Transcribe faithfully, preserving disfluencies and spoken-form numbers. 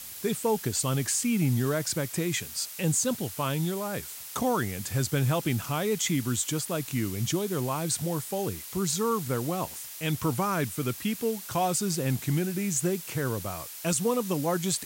They focus on exceeding your expectations and simplifying your life. Corient has been helping high achievers just like you enjoy their lives more fully, preserve their wealth, and provide for the people, causes, and communities they care about. As one of the largest